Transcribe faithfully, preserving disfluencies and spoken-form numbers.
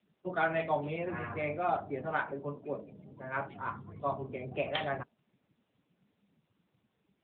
ผู้การในกล่องนี้คุณแกงก็เสียสละเป็นคนกดนะครับอ่ะก็คุณแกงแกะได้นะครับ